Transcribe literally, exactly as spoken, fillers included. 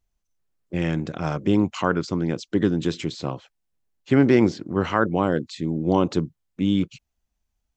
and uh, being part of something that's bigger than just yourself. Human beings, we're hardwired to want to be